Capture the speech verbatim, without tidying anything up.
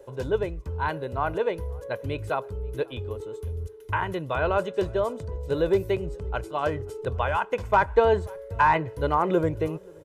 of the living and the non-living that makes up the ecosystem. And in biological terms, the living things are called the biotic factors and the non-living things